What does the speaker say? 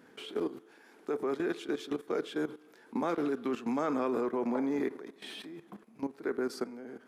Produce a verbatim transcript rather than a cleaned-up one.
și tăvărește și îl face marele dușman al României. Păi și nu trebuie să ne